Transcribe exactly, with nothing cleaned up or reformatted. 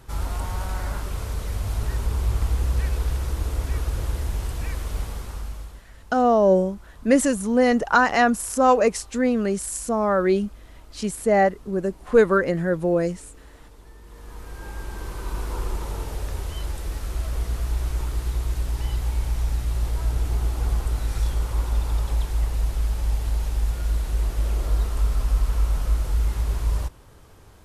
"Oh, Missus Lynde, I am so extremely sorry," she said with a quiver in her voice.